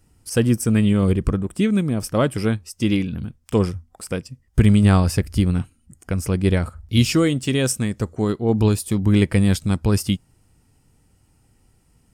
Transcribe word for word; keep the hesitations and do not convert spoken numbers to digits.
Садиться на нее репродуктивными, а вставать уже стерильными. Тоже, кстати, применялось активно в концлагерях. Еще интересной такой областью были, конечно, пластические.